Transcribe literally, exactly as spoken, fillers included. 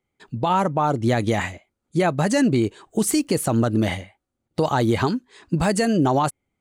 बार बार दिया गया है। यह भजन भी उसी के संबंध में है। तो आइए हम भजन नवासी